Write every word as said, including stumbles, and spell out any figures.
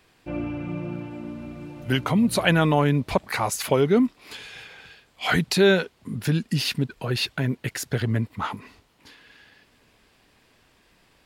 Willkommen zu einer neuen Podcast-Folge. Heute will ich mit euch ein Experiment machen.